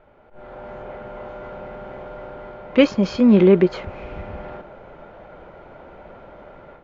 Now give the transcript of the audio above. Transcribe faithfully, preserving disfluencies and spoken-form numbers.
песня синий лебедь